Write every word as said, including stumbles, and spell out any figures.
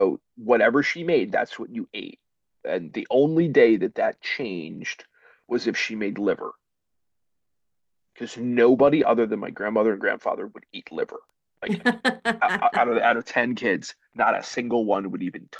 whatever she made, that's what you ate. And the only day that that changed was if she made liver. Because nobody other than my grandmother and grandfather would eat liver. Like out, of, out of ten kids, not a single one would even